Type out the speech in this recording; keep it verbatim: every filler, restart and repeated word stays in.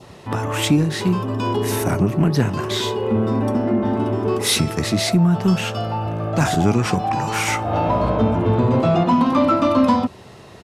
παρουσίαση Θάνος Ματζάνας. Σύνθεση σήματος Τάσος Ρωσόπουλος.